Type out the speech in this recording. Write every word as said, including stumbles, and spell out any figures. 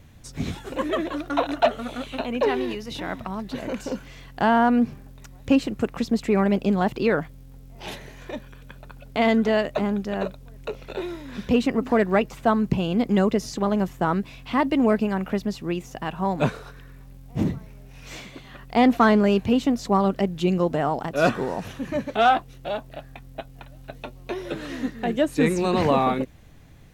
Anytime you use a sharp object. Um, patient put Christmas tree ornament in left ear. And uh, and uh, patient reported right thumb pain, noticed swelling of thumb, had been working on Christmas wreaths at home. And finally, patient swallowed a jingle bell at school. I guess jingling along.